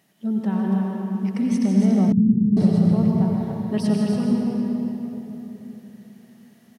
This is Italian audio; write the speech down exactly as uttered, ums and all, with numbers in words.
Lontano, il Cristo nero aperto la sua porta verso la sua